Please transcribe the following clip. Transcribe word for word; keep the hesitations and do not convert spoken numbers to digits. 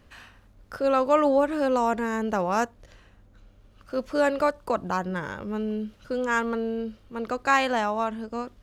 คือเราก็รู้ว่าเธอรอนานแต่ว่าคือเพื่อนก็กดดันอ่ะมันคืองานมันมันก็ใกล้แล้วอ่ะเธอก็